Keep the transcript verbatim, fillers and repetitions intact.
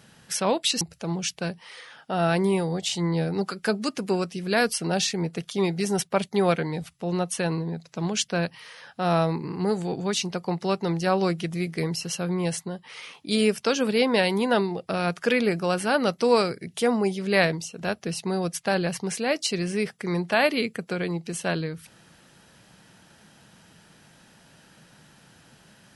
сообществ, потому что они очень, ну, как, как будто бы вот являются нашими такими бизнес-партнерами полноценными, потому что а, мы в, в очень таком плотном диалоге двигаемся совместно. И в то же время они нам а, открыли глаза на то, кем мы являемся, да, то есть мы вот стали осмыслять через их комментарии, которые они писали в